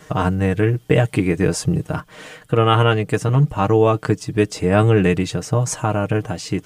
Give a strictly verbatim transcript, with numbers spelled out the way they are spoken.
아내를 빼앗기게 되었습니다. 그러나 하나님께서는 바로와 그 집에 재앙을 내리셔서 사라를 다시